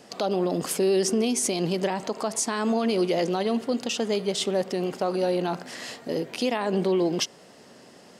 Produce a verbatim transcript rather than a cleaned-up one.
Tanulunk főzni, szénhidrátokat számolni, ugye ez nagyon fontos az Egyesületünk tagjainak, kirándulunk.